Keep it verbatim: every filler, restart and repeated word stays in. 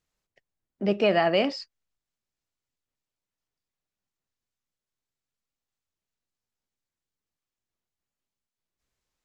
¿De qué edades?